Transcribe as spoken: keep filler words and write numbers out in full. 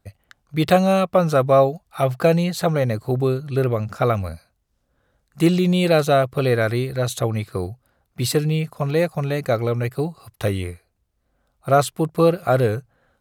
बिथाङा पान्जाबआव आफगानि सामलायनायखौबो लोरबां खालामो, दिल्लीनि राजा फोलेरारि राजथावनिखौ बिसोरनि खनले खनले गाग्लोबनायखौ होबथायो, राजपुतफोर आरो